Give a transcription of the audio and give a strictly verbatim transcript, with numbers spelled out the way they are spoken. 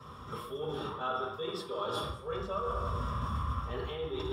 before, uh, but these guys, Brento and Andy,